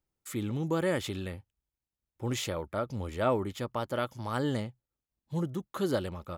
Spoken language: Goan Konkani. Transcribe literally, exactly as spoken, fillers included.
फिल्म बरें आशिल्लें, पूण शेवटाक म्हज्या आवडीच्या पात्राक मारलें म्हूण दुख्ख जालें म्हाका.